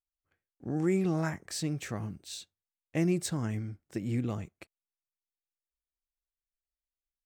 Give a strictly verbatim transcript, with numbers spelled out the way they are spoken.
relaxing trance anytime that you like.